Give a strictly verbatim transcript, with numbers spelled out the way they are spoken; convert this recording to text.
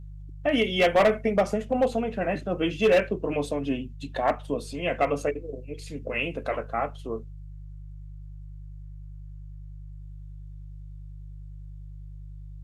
É, e e agora tem bastante promoção na internet, né? Eu vejo direto promoção de, de cápsula, assim, acaba saindo um e cinquenta cada cápsula.